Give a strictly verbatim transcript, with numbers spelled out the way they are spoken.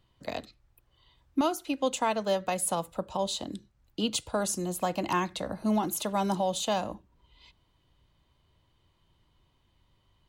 good. Most people try to live by self-propulsion. Each person is like an actor who wants to run the whole show.